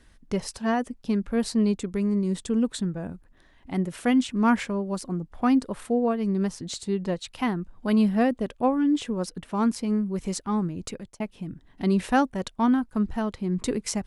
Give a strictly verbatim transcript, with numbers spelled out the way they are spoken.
D'Estrades came personally to bring the news to Luxembourg, and the French marshal was on the point of forwarding the message to the Dutch camp when he heard that Orange was advancing with his army to attack him, and he felt that honor compelled him to accept